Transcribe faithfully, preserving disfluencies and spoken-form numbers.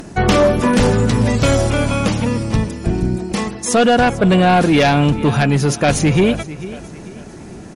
Saudara pendengar yang Tuhan Yesus kasihi,